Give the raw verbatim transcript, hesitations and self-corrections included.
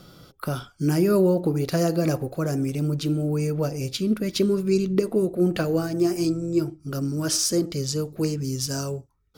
naye owookubiri tayagala kukola mirimu gimuweebwa ekintu ekimuviiriddeko okuntawaanya ennyo nga muwa ssente ez'okwebeezaawo.